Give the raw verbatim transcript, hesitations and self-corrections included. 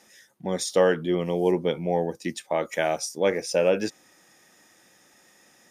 I'm going to start doing a little bit more with each podcast. Like I said, I just